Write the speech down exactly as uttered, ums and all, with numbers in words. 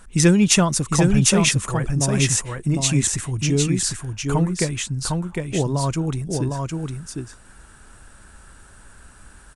His only chance of compensation, of compensation for it in its use before juries, before juries congregations, congregations, or large audiences. Or large audiences.